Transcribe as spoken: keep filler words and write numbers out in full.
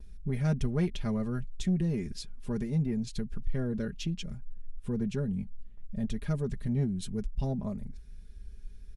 We had to wait, however, two days for the Indians to prepare their chicha for the journey and to cover the canoes with palm awnings.